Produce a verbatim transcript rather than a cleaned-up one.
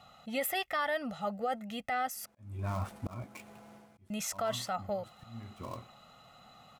यसै कारण भगवद् गीता निष्कर्ष हो।